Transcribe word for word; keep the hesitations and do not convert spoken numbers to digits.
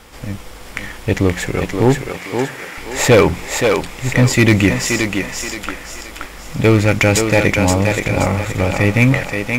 It looks real cool. So, so you can see the gifts. Those are just static models that are rotating.